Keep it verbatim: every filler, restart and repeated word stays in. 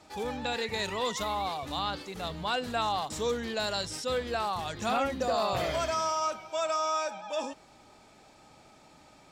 ಪುಂಡರಿಗೆ ರೋಷ ಮಾತಿನ ಮಲ್ಲ ಸುಳ್ಳರ ಸುಳ್ಳ ಢಂಡ